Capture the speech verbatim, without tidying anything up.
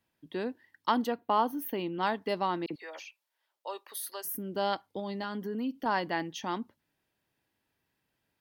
ancak bazı sayımlar devam ediyor. Oy pusulasında oynandığını iddia eden Trump,